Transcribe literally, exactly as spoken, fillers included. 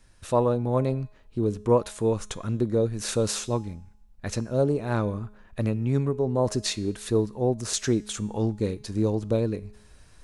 The following morning he was brought forth to undergo his first flogging. At an early hour an innumerable multitude filled all the streets from Aldgate to the Old Bailey.